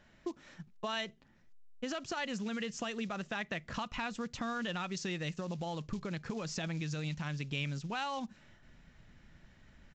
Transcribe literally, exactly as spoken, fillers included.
but his upside is limited slightly by the fact that Kupp has returned, and obviously they throw the ball to Puka Nacua seven gazillion times a game as well.